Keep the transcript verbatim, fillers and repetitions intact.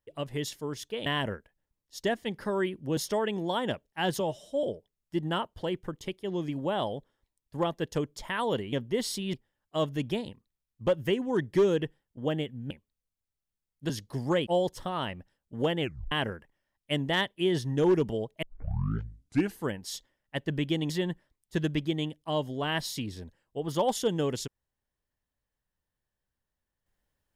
of his first game mattered. Stephen Curry was starting lineup as a whole, did not play particularly well throughout the totality of this season of the game, but they were good when it mattered. This is great all time when it mattered, and that is notable and difference at the beginning of the season to the beginning of last season. What was also noticeable